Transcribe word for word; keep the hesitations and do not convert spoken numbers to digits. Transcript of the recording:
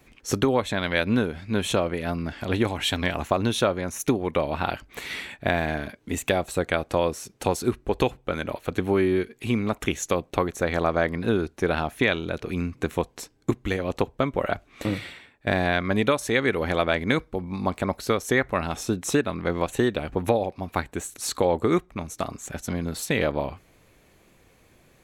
Så då känner vi att nu, nu kör vi en, eller jag känner i alla fall, nu kör vi en stor dag här. Eh, vi ska försöka ta oss, ta oss upp på toppen idag. För att det vore ju himla trist att ha tagit sig hela vägen ut till det här fjället och inte fått uppleva toppen på det. Mm. Eh, men idag ser vi då hela vägen upp, och man kan också se på den här sydsidan där vi var tidigare på var man faktiskt ska gå upp någonstans, eftersom vi nu ser var